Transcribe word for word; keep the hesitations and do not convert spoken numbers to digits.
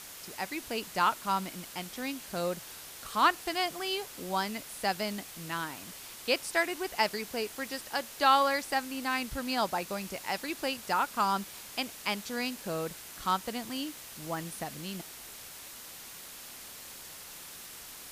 to every plate dot com and entering code confidently one seven nine. Get started with EveryPlate for just one dollar and seventy-nine cents per meal by going to every plate dot com and entering code confidently one seventy-nine.